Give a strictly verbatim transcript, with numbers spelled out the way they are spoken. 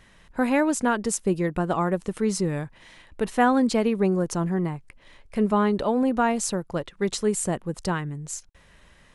Her hair was not disfigured by the art of the friseur, but fell in jetty ringlets on her neck, confined only by a circlet richly set with diamonds.